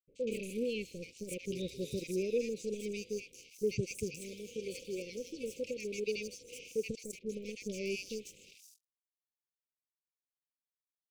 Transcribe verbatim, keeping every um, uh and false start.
herramientas para que nuestros servidores no solamente les exijamos y les pidamos, sino que también miremos esa parte humana que ha hecho